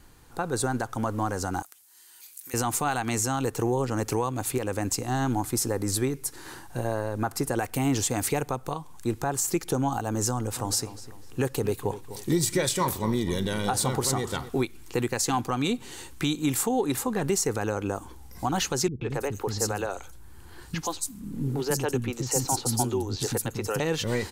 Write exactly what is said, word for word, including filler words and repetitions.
Pas besoin d'accommodement raisonnable. Mes enfants à la maison, les trois, j'en ai trois, ma fille elle a vingt et un, mon fils il a dix-huit, euh, ma petite elle a quinze, je suis un fier papa. Ils parlent strictement à la maison le français, le québécois. L'éducation en premier, dans à cent pour cent. Un premier temps. Oui, l'éducation en premier. Puis il faut, il faut garder ces valeurs-là. On a choisi le Québec pour ces valeurs. Je pense que vous êtes là depuis mille sept cent soixante-douze, j'ai fait ma petite recherche. Oui.